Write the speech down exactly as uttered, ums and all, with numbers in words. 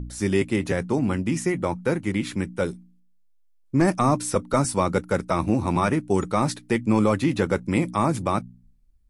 जिले के जैतो मंडी से डॉक्टर गिरीश मित्तल। मैं आप सबका स्वागत करता हूं हमारे पॉडकास्ट टेक्नोलॉजी जगत में। आज बात